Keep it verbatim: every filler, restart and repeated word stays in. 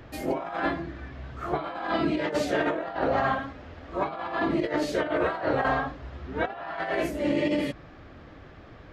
One. Kwam Yasharala, Kwam Yasharala, rise thee.